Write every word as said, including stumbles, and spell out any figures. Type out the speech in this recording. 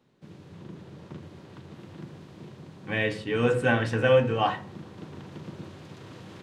ماشي، بص انا مش هزود واحد.